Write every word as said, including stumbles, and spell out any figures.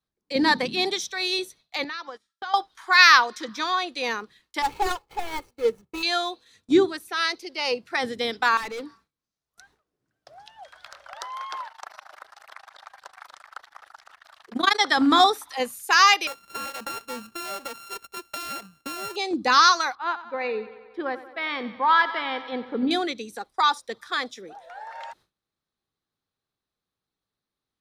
in other industries, and I was so proud to join them to help pass this bill you will sign today, President Biden. One of the most excited about this bill, the sixty-five billion dollars upgrade to expand broadband in communities across the country.